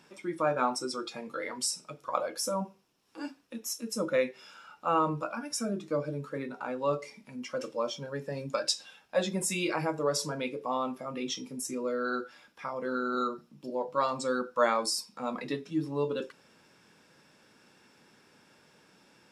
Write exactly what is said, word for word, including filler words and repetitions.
three point five ounces or ten grams of product, so eh, it's it's okay. Um, but I'm excited to go ahead and create an eye look and try the blush and everything. But as you can see, I have the rest of my makeup on: foundation, concealer, powder, bronzer, brows. Um, I did use a little bit of